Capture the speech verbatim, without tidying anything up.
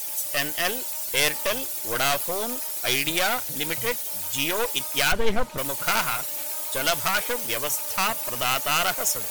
N L, Airtel, Vodafone, idea limited, जियो इत्यादयः प्रमुखाः चलभाष व्यवस्था प्रदातारः